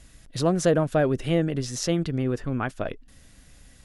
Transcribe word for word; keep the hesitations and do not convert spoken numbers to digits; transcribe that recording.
As long as I don't fight with him, it is the same to me with whom I fight.